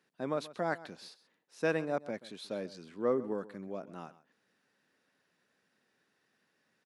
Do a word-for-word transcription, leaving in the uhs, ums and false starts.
I must practice, setting up exercises, road work, and whatnot.